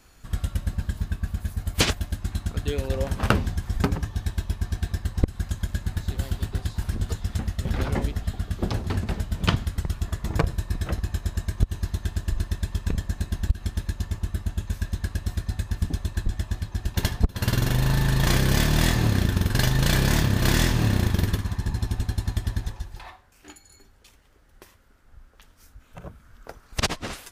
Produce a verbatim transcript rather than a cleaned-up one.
I'll do a little. See if I can get this. Right.